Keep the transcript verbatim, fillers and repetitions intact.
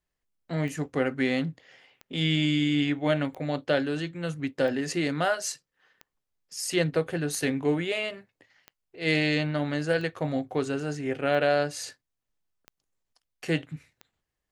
Muy súper bien. Y bueno, como tal, los signos vitales y demás, siento que los tengo bien. Eh, no me sale como cosas así raras que